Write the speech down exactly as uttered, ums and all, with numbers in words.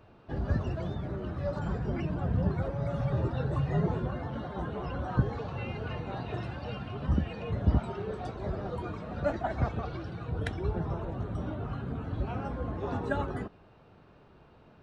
Good job.